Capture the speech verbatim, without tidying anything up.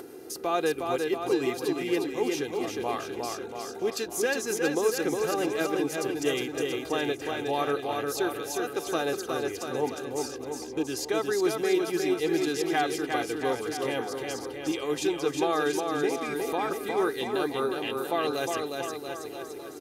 spotted what it believes to be an ocean on Mars, which it says is the most compelling evidence to date that the planet had water on its surface at the planet's earliest moments. The discovery was made using images captured by the rover's cameras. The oceans of Mars may be far fewer in number and far less